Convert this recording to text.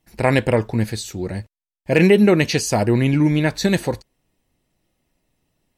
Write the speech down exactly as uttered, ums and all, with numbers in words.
tranne per alcune fessure, rendendo necessaria un'illuminazione forzata.